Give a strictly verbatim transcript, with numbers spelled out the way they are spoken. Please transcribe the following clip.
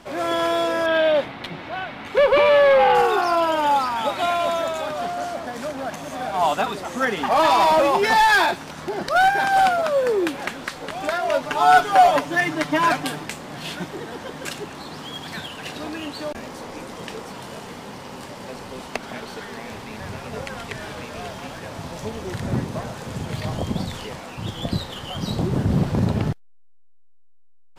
Oh, that was pretty. Oh, yes! Woo! That was awesome! Save the captain!